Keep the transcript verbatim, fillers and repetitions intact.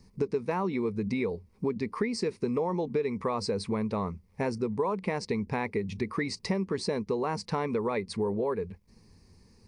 that the value of the deal would decrease if the normal bidding process went on, as the broadcasting package decreased ten percent the last time the rights were awarded.